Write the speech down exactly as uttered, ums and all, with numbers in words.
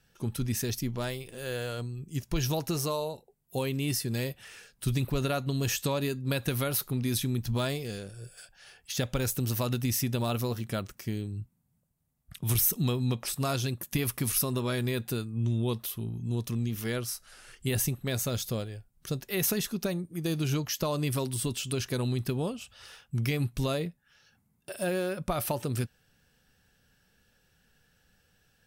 como tu disseste bem, uh, e depois voltas ao, ao início, né? Tudo enquadrado numa história de metaverso, como dizes muito bem. Uh, isto já parece que estamos a falar da D C, da Marvel, Ricardo, que uma, uma personagem que teve que a versão da Bayonetta no outro, no outro universo, e é assim que começa a história. Portanto, é só isto que eu tenho ideia do jogo. Está ao nível dos outros dois que eram muito bons de gameplay. Uh, pá, falta-me ver.